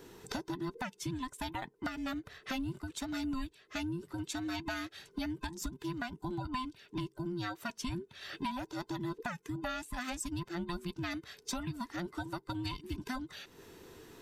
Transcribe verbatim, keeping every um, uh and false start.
Thỏa thuận hợp tác chiến lược giai đoạn ba năm hai nghìn không trăm hai mươi đến hai nghìn không trăm hai mươi ba nhằm tận dụng thế mạnh của mỗi bên để cùng nhau phát triển. Đây là thỏa thuận hợp tác thứ ba giữa hai doanh nghiệp hàng đầu Việt Nam trong lĩnh vực hàng không và công nghệ viễn thông.